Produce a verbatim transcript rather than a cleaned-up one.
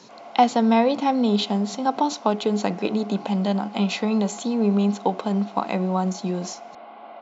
As a maritime nation, Singapore's fortunes are greatly dependent on ensuring the sea remains open for everyone's use.